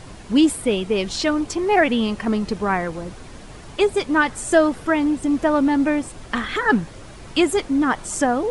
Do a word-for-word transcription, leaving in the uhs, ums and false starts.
We say they have shown temerity in coming to Briarwood. Is it not so, friends and fellow members? Ahem! Is it not so?